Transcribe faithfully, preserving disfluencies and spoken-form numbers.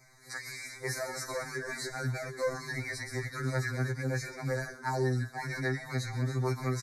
Estamos con el profesional Alberto Rodríguez, exdirector nacional de planeación numeral al año de vivo en segundo voy con los